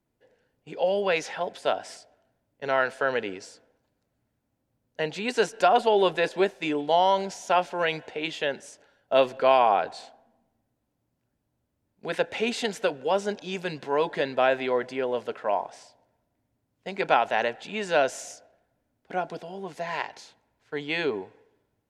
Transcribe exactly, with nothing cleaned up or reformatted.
He always helps us in our infirmities. And Jesus does all of this with the long-suffering patience of God, with a patience that wasn't even broken by the ordeal of the cross. Think about that. If Jesus put up with all of that for you,